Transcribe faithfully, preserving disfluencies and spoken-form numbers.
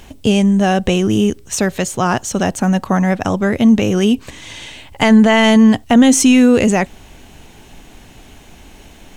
in the Bailey surface lot. So that's on the corner of Elbert and Bailey. And then M S U is actually